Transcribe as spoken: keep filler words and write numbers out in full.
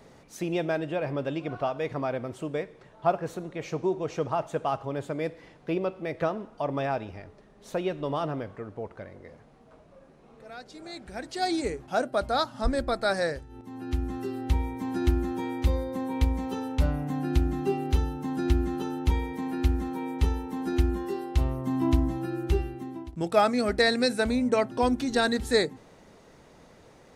Senior manager Ahmad Ali के मुताबिक हमारे मंसूबे हर किस्म के शुकूक व शुबहात से पाक होने समेत कीमत में कम और मयारी हैं। सैयद नुमान हमें रिपोर्ट करेंगे। कराची में घर चाहिए, हर पता हमें पता है। मुकामी होटल में जमीन डॉट कॉम की जानिब से